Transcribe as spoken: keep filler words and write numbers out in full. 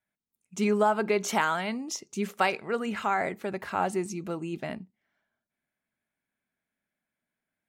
Do you love a good challenge? Do you fight really hard for the causes you believe in?